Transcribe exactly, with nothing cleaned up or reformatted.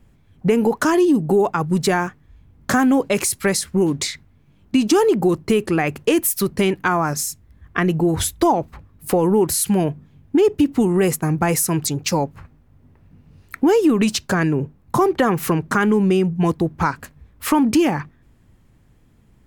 Dem go carry you go Abuja Kano Express Road. The journey go take like eight to ten hours and e go stop for road small make people rest and buy something chop. When you reach Kano, come down from Kano main motor park. From there,